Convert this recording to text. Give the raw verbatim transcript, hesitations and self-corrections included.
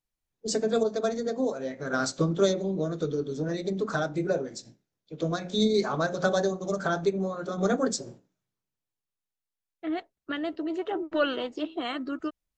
তো সেক্ষেত্রে বলতে পারি যে দেখো রে- রাজতন্ত্র এবং গণতন্ত্র দুজনেরই কিন্তু খারাপ দিকগুলো রয়েছে। তো তোমার কি আমার কথা বাদে অন্য কোনো খারাপ দিক ম- তোমার মনে পড়ছে? হ্যাঁ, মানে তুমি যেটা বললে যে হ্যাঁ দুটো